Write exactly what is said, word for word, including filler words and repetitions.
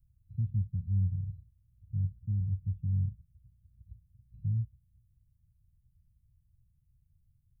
Notifications for Android. That's good, that's what you want. Okay.